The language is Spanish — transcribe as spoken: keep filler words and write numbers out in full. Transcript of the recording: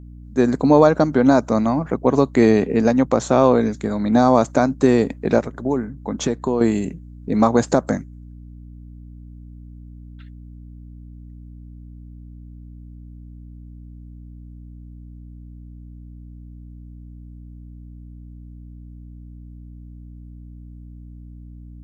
del cómo va el campeonato, ¿no? Recuerdo que el año pasado el que dominaba bastante era Red Bull, con Checo y, y Max Verstappen.